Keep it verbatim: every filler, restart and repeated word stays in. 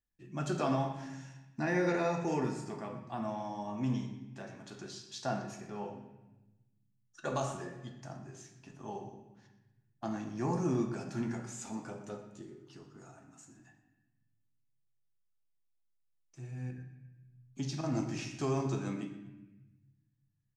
まあちょっとあの、ナイアガラフォールズとか、あの見に行ったりもちょっとし、したんですけど、それはバスで行ったんですけど、あの、夜がとにかく寒かったっていう記憶がありますね。で、一番なんてトロントでも